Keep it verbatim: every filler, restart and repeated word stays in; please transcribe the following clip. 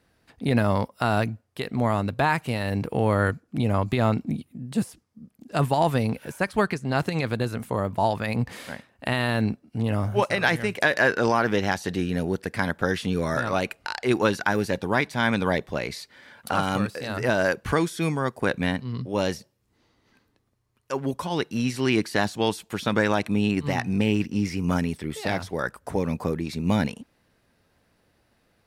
you know, uh, get more on the back end or, you know, be on just evolving. Sex work is nothing if it isn't for evolving. Right. And, you know, well, and I think a, a lot of it has to do, you know, with the kind of person you are. Yeah. Like it was, I was at the right time in the right place. Um, of course, yeah. uh, prosumer equipment mm-hmm. was, we'll call it easily accessible for somebody like me mm-hmm. that made easy money through yeah. sex work, quote unquote, easy money.